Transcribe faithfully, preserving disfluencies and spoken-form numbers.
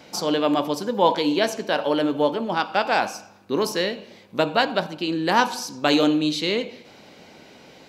مصالح و مفاسد واقعی است که در عالم واقع محقق است، درسته؟ و بعد وقتی که این لفظ بیان میشه